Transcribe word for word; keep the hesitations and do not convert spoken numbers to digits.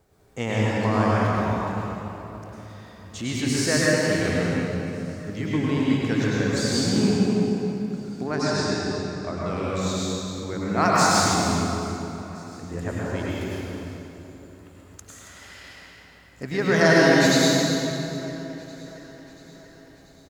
and my. Jesus said to him, "If you believe because you have seen, blessed are those who have not seen and yet have believed." Have you ever had a